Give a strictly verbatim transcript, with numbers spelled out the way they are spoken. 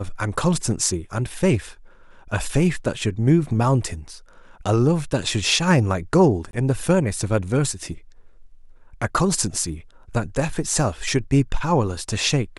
and constancy and faith, a faith that should move mountains, a love that should shine like gold in the furnace of adversity, a constancy that death itself should be powerless to shake.